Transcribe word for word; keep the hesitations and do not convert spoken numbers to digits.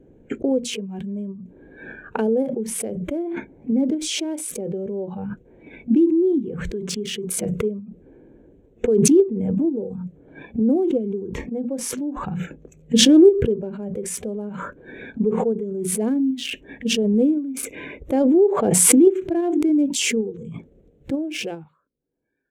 й очі марним. Але усе те не до щастя дорога, бідніє, хто тішиться тим. Подібне було, Ноя люд не послухав, жили при багатих столах, виходили заміж, женились, та вуха слів правди не чули, то жах.